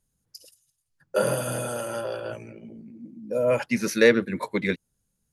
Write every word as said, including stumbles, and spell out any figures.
Ähm, ach, dieses Label mit dem Krokodil.